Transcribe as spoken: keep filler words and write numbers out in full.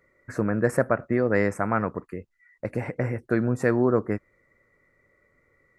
resumen de ese partido de esa mano, porque es que es- estoy muy seguro que